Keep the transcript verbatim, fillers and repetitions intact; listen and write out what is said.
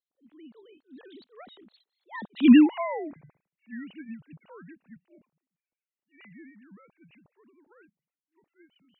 legally. Use the Russians. Yes, you know. Use it, you can target people. You get your message in front of the right faces.